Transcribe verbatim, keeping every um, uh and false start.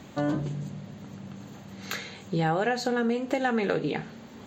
Y ahora solamente la melodía.